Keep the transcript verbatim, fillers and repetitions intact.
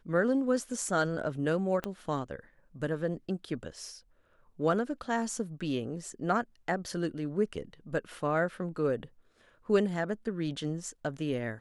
Merlin was the son of no mortal father, but of an incubus, one of a class of beings not absolutely wicked, but far from good, who inhabit the regions of the air.